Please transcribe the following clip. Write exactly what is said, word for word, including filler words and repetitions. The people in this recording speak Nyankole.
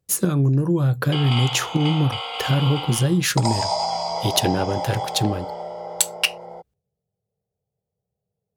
Ngu n'orwakabiri n'ekihuumuro tihariho kuza ah'eishomero? Ekyo naaba ntarikukimanya.